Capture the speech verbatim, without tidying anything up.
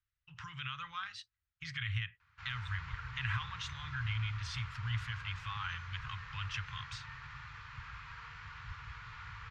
proven otherwise, he's going to hit everywhere. And how much longer do you need to see three fifty-five with a bunch of pumps?